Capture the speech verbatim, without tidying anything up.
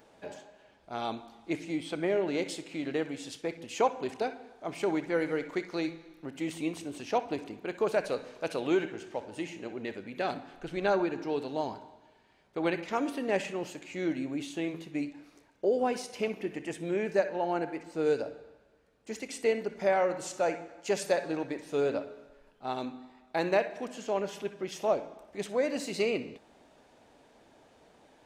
Um, if you summarily executed every suspected shoplifter, I'm sure we'd very, very quickly reduce the incidence of shoplifting. But of course that's a, that's a ludicrous proposition. It would never be done, because we know where to draw the line. But when it comes to national security, we seem to be always tempted to just move that line a bit further, just extend the power of the state just that little bit further. Um, and that puts us on a slippery slope, because where does this end?